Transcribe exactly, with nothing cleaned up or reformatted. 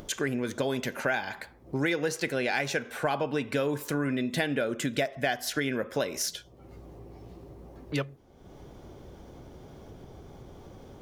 screen was going to crack, realistically, I should probably go through Nintendo to get that screen replaced. Yep.